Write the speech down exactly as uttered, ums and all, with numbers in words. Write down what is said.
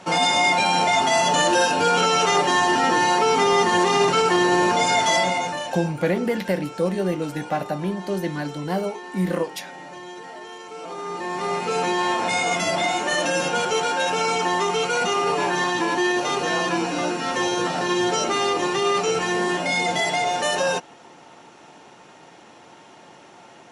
Comprende el territorio de los departamentos de Maldonado y Rocha.